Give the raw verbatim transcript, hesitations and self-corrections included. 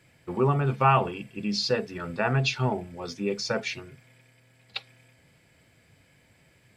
In the Willamette Valley, it is said the undamaged home was the exception.